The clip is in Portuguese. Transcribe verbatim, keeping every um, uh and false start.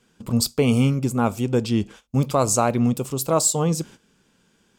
por uns perrengues na vida de muito azar e muitas frustrações.